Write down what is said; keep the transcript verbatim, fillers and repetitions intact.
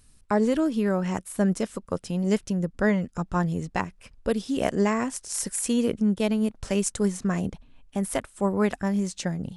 Our little hero had some difficulty in lifting the burden upon his back, but he at last succeeded in getting it placed to his mind and set forward on his journey.